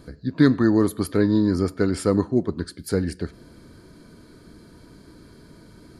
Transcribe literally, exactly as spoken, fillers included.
и темпы его распространения застали самых опытных специалистов.